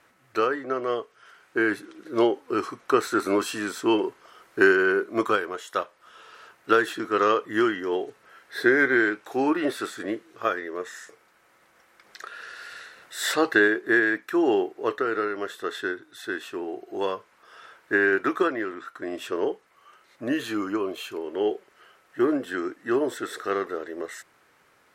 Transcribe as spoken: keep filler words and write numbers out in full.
だいななの復活節の手術を迎えました。来週からいよいよ聖霊降臨節に入ります。さて、えー、今日与えられました聖書は、えー、ルカによる福音書のにじゅうよん章のよんじゅうよん節からであります。